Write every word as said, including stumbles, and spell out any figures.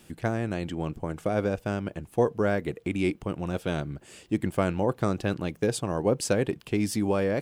Ukiah ninety-one point five F M, and Fort Bragg at eighty-eight point one F M. You can find more content like this on our website at K Z Y X